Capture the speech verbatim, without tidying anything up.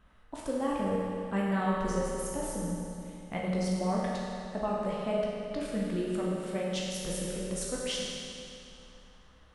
Of the latter, I now possess a specimen, and it is marked about the head differently from the French specific description.